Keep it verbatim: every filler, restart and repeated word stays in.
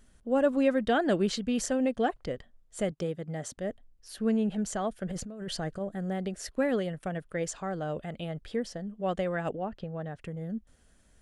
"What have we ever done that we should be so neglected?" said David Nesbitt, swinging himself from his motorcycle and landing squarely in front of Grace Harlow and Ann Pearson while they were out walking one afternoon.